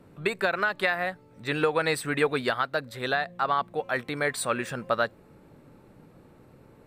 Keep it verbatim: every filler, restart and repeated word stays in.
अभी करना क्या है, जिन लोगों ने इस वीडियो को यहाँ तक झेला है, अब आपको अल्टीमेट सॉल्यूशन पता